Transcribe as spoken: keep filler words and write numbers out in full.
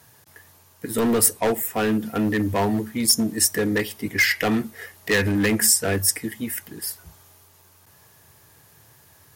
Besonders auffallend an dem Baumriesen ist der mächtige Stamm, der längsseits gerieft ist.